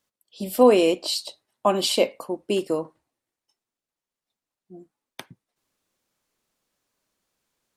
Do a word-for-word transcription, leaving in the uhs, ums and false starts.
He voyaged on a ship called Beagle.